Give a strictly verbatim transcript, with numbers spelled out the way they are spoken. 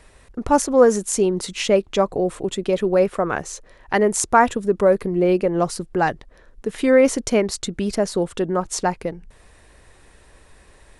Impossible as it seemed to shake Jock off or to get away from us, and in spite of the broken leg and loss of blood, the furious attempts to beat us off did not slacken.